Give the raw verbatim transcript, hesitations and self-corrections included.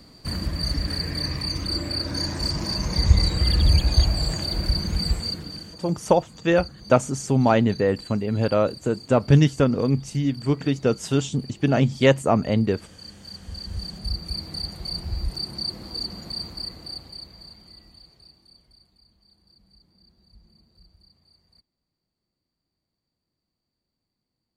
Software, das ist so meine Welt, von dem her, da, da, da bin ich dann irgendwie wirklich dazwischen. Ich bin eigentlich jetzt am Ende.